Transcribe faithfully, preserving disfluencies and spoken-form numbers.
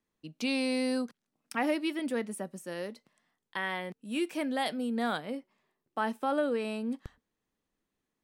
do. I hope you've enjoyed this episode, and you can let me know by following